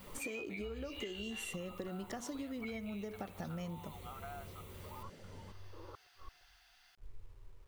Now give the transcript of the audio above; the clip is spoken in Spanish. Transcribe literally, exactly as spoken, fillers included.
Sí, yo lo que hice, pero en mi caso yo vivía en un departamento.